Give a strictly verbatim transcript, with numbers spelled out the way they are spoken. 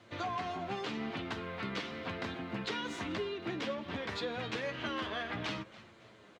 Go, just leaving your picture behind.